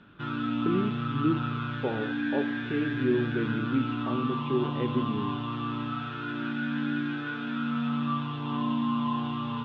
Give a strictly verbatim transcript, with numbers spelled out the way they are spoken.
Please look for Octave Hill when you reach Ang Mo Kio Avenue.